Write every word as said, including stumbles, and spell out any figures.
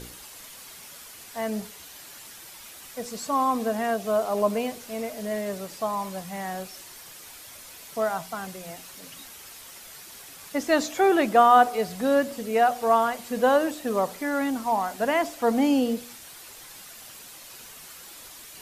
And it's a psalm that has a, a lament in it, and then it is a psalm that has where I find the answers. It says, truly God is good to the upright, to those who are pure in heart. But as for me,